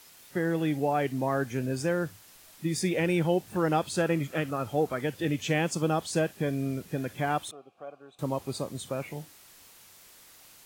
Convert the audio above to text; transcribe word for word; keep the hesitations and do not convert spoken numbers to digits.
fairly wide margin. Is there, do you see any hope for an upset? Any, not hope, I guess, any chance of an upset? Can, can the Caps or the Predators come up with something special?